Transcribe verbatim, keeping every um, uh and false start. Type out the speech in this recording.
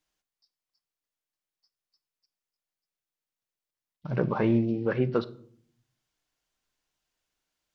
अरे भाई वही तो।